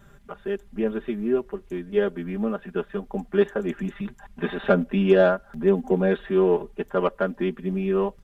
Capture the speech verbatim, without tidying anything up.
va a ser bien recibido porque hoy día vivimos una situación compleja, difícil, de cesantía, de un comercio que está bastante deprimido.